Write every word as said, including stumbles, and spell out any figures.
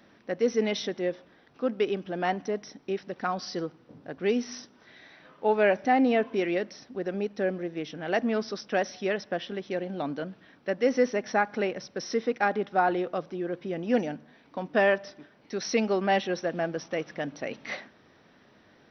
that this initiative could be implemented, if the Council agrees, over a ten-year period with a mid-term revision. And let me also stress here, especially here in London, that this is exactly a specific added value of the European Union compared to single measures that member states can take.